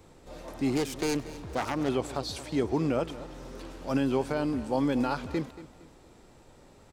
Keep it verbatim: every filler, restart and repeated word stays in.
die hier stehen, da haben wir so fast vierhundert. Und insofern wollen wir nach dem